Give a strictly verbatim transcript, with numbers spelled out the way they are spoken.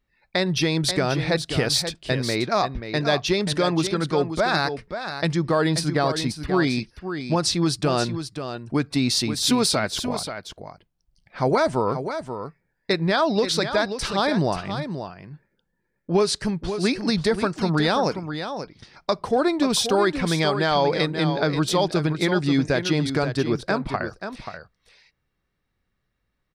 and James and Gunn, James had, Gunn kissed had kissed and made up, and, made and that James and Gunn that was going to go back, back and do Guardians of the Galaxy three once he was done, he was done with D C's Suicide Squad. Suicide Squad. However, however, it now looks it like now that looks timeline. Like that timeline was completely, was completely different from reality. From reality. According to According a story to coming story out now, coming and, out and a result in, of an interview, interview that James Gunn that did James with Empire, with Empire,